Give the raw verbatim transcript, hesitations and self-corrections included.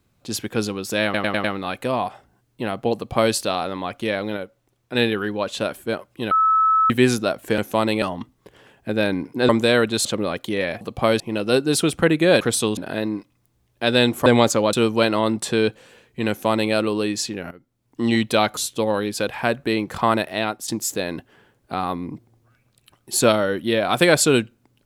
just because it was there. I'm like, oh, you know, I bought the poster, and I'm like, yeah, I'm gonna, I need to rewatch that film, you know, revisit that film, finding um, and then and from there, I just I'm like, yeah, the post, you know, th- this was pretty good, Crystals, and and then from then once I watched it, went on to, you know, finding out all these, you know, new dark stories that had been kind of out since then. Um, so yeah, I think I sort of